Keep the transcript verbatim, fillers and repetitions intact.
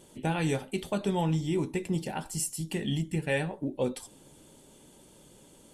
Il est par ailleurs étroitement lié aux techniques artistiques, littéraires ou autres.